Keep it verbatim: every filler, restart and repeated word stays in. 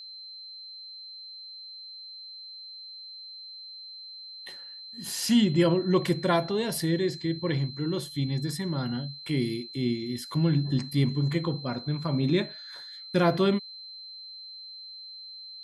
Sí, digamos, lo que trato de hacer es que, por ejemplo, los fines de semana, que eh, es como el, el tiempo en que comparto en familia, trato de